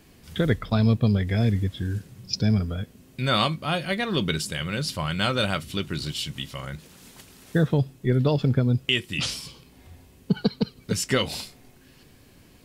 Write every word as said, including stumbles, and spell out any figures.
Try to climb up on my guy to get your stamina back. No, I'm, I, I got a little bit of stamina. It's fine. Now that I have flippers, it should be fine. Careful. You got a dolphin coming. Ithies. Let's go.